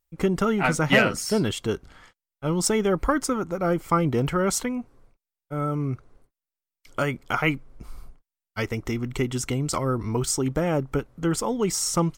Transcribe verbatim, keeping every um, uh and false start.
couldn't tell you because I, I haven't yes. finished it. I will say there are parts of it that I find interesting. Um, I I I think David Cage's games are mostly bad, but there's always some